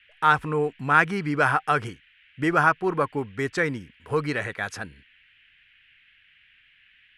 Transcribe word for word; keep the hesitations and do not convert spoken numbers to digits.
आफ्नो मागी विवाहअघि विवाहपूर्वको बेचैनी भोगिरहेका छन्।